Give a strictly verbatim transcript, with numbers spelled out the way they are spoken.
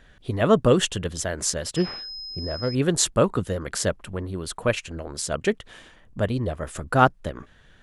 He never boasted of his ancestors. He never even spoke of them except when he was questioned on the subject, but he never forgot them.